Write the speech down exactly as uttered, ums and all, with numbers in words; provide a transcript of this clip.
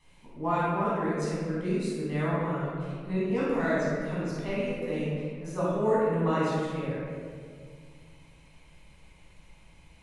Wide wanderings have reduced the narrow mind, and an empire has become as petty a thing as the hoard in a miser's hair.